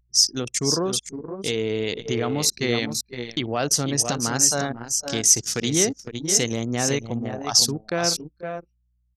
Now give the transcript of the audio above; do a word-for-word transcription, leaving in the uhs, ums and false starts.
Los churros, los churros eh, digamos, eh, que digamos que igual son igual esta masa, son esta masa que se fríe, que se, fríe, se le añade se como añade azúcar, como azúcar